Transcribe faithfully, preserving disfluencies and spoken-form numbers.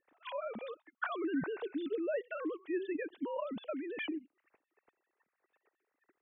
Using a small ammunition.